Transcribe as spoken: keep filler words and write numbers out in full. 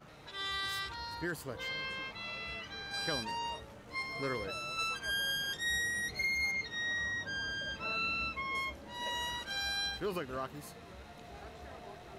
Spear switch. Killing me. Literally. Feels like the Rockies.